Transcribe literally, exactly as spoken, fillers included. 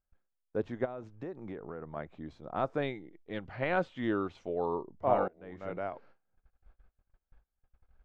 that you guys didn't get rid of Mike Houston. I think in past years for Pirate oh, Nation, no doubt.